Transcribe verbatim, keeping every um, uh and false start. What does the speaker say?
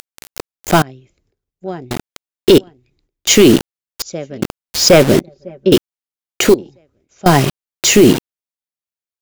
five, one, eight, three, seven, seven, eight, two, five, three.